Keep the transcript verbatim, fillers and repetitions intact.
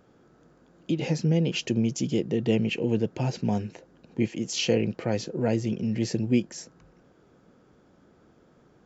IT has managed to mitigate the damage over the past month with its sharing price rising in recent weeks